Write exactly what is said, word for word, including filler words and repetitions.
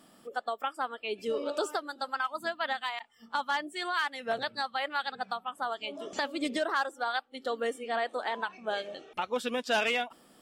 ketoprak sama keju. Terus teman-teman aku semua pada kayak, apaan sih lo, aneh banget ngapain makan ketoprak sama keju. Tapi jujur harus banget dicoba sih karena itu enak banget. Aku sebenarnya cari yang